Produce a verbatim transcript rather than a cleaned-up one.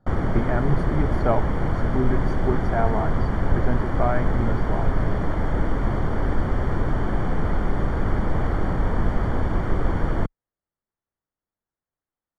The amnesty itself excluded Split's allies, presented by Yugoslav.